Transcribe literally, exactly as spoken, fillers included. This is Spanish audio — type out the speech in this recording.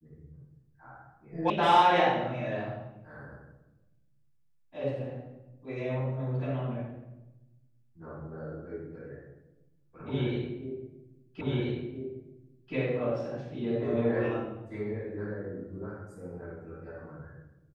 Italia, no, ni idea. Este. Uy, Diego, me gusta el nombre. No, no, no soy Victoria. Pero mujer. Y, y qué cosas. Y yo que me ¿Quién voy era el, burlando. quién era el dios de la agricultura según la mitología romana?